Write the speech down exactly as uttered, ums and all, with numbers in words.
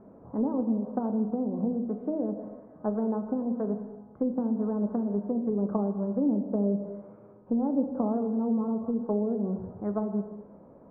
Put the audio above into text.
And that was an exciting thing. He was the sheriff of Randolph County for the two times around the turn of the century when cars were invented. So he had this car. It was an old Model T Ford, and everybody just